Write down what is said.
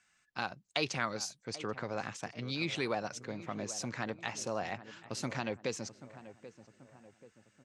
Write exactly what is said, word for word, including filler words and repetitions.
Uh, eight hours for us to recover that asset. And usually where that's going from is some kind of S L A or some kind of business